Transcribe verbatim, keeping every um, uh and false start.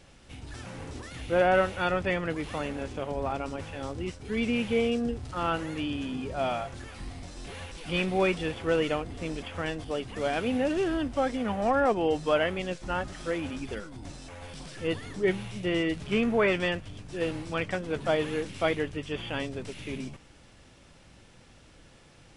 But I don't I don't think I'm gonna be playing this a whole lot on my channel. These three D games on the uh, Game Boy just really don't seem to translate to it. I mean, this isn't fucking horrible, but I mean it's not great either. It's it, the Game Boy Advance, and when it comes to the fighter, fighters, it just shines at the two D.